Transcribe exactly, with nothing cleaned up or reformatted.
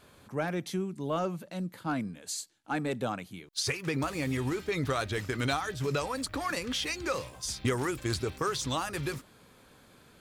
Gratitude, love, and kindness. I'm Ed Donahue. Save big money on your roofing project at Menards with Owens Corning Shingles. Your roof is the first line of defense.